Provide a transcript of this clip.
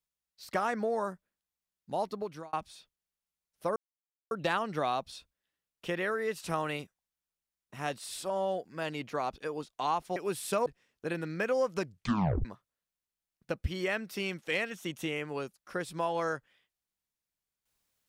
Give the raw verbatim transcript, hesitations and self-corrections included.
Sky Moore, multiple drops, third down drops. Kadarius Toney had so many drops. It was awful. It was so that in the middle of the game, the P M team, fantasy team with Chris Muller